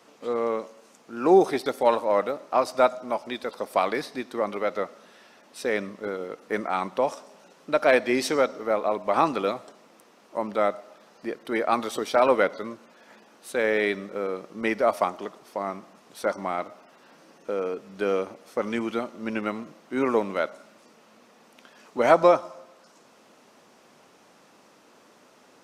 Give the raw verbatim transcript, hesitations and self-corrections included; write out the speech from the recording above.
uh, logisch de volgorde. Als dat nog niet het geval is, die twee andere wetten zijn uh, in aantocht, dan kan je deze wet wel al behandelen, omdat die twee andere sociale wetten zijn uh, mede afhankelijk van, zeg maar, uh, de vernieuwde minimumuurloonwet. We hebben